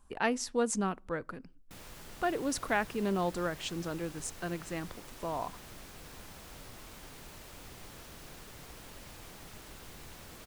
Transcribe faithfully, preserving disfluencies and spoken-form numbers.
The ice was not broken, but it was cracking in all directions under this unexampled thaw.